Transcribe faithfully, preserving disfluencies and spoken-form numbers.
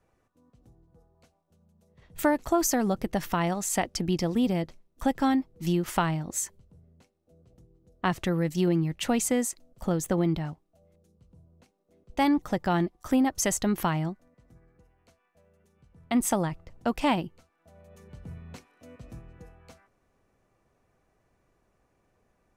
For a closer look at the files set to be deleted, click on View Files. After reviewing your choices, close the window. Then click on Clean Up System File and select OK.